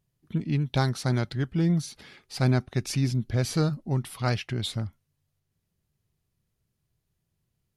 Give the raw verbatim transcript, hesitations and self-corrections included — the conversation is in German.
ihn dank seiner Dribblings, seiner präzisen Pässe und Freistöße.